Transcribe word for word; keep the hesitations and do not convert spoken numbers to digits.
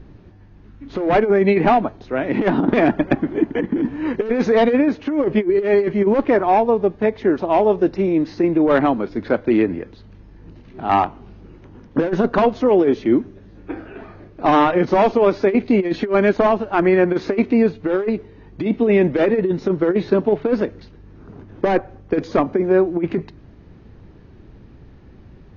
So why do they need helmets, right? It is, and it is true. If you if you look at all of the pictures, all of the teams seem to wear helmets except the Indians. Uh, there's a cultural issue. Uh, it's also a safety issue, and it's also, I mean, and the safety is very deeply embedded in some very simple physics. But it's something that we could